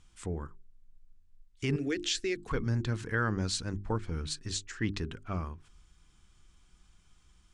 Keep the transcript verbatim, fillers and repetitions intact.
four. In which the equipment of Aramis and Porthos is treated of.